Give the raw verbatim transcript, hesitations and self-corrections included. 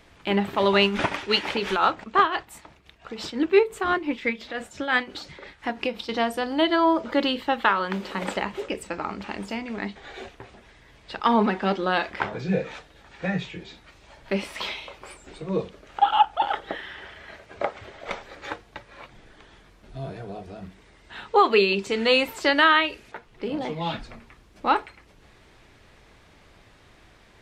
in a following weekly vlog. But Christian Louboutin, who treated us to lunch, have gifted us a little goodie for Valentine's Day. I think it's for Valentine's Day anyway. Oh my god, look. What is it? Pastries? Biscuits. Let's have a look. Oh yeah, we'll have them. We'll be eating these tonight. Delish. What?